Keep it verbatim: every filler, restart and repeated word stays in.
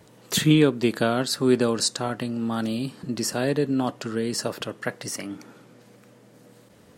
Three of the cars, without starting money, decided not to race after practicing.